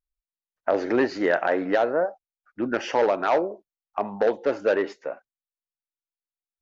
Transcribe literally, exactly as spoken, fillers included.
Església aïllada d'una sola nau amb voltes d'aresta.